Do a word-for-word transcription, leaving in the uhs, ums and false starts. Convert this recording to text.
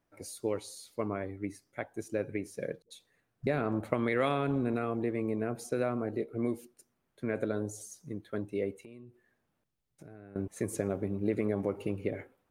a source for my re- practice-led research. Yeah, I'm from Iran and now I'm living in Amsterdam. I, li- I moved to Netherlands in twenty eighteen. And since then I've been living and working here.